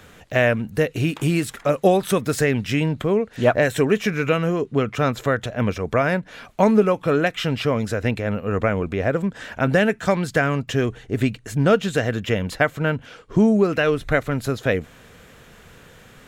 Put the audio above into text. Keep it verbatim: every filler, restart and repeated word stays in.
Um, the, he he's uh, also of the same gene pool. Yep. Uh, so Richard O'Donoghue will transfer to Emmett O'Brien. On the local election showings, I think Emmett O'Brien will be ahead of him. And then it comes down to, if he nudges ahead of James Heffernan, who will those preferences favour?